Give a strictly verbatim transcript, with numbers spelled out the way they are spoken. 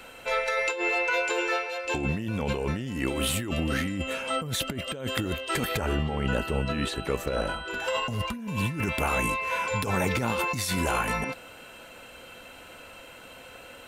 Aux mines endormies et aux yeux rougis, un spectacle totalement inattendu s'est offert. En plein milieu de Paris, dans la gare Easy Line.